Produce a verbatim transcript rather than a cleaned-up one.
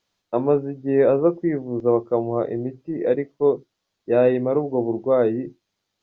Amaze igihe aza kwivuza bakamuha imiti ariko yayimara ubwo burwayi